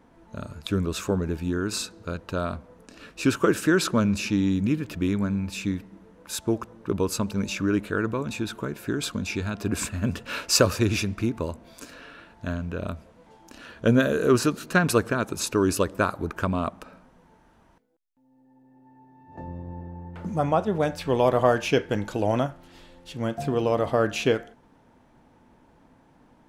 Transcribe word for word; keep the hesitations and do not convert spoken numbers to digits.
uh, during those formative years. But uh, she was quite fierce when she needed to be, when she spoke about something that she really cared about, and she was quite fierce when she had to defend South Asian people. And, uh, and it was at times like that that stories like that would come up. My mother went through a lot of hardship in Kelowna. She went through a lot of hardship